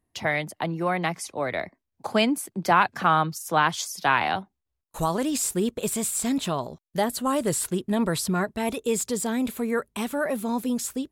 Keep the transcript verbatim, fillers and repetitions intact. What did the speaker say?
turns on your next order. Quince.com slash style. Quality sleep is essential. That's why the Sleep Number Smart Bed is designed for your ever-evolving sleep